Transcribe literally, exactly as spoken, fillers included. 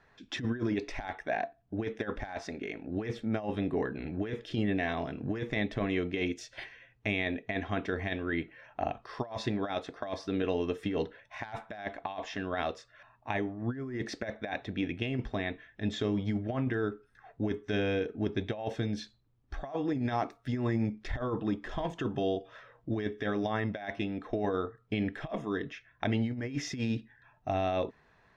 to really attack that with their passing game, with Melvin Gordon, with Keenan Allen, with Antonio Gates and and Hunter Henry, uh, crossing routes across the middle of the field, halfback option routes. I really expect that to be the game plan. And so you wonder with the with the Dolphins probably not feeling terribly comfortable with their linebacking core in coverage. I mean, you may see uh,